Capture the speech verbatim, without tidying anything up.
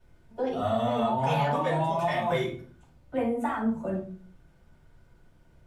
ตัวอีกคนหนึ่งแล้วก็เป็นคู่แข่งไปอีกเว้นสามคน